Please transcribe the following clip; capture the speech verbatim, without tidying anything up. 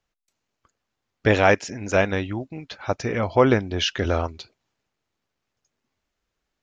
Bereits in seiner Jugend hatte er Holländisch gelernt.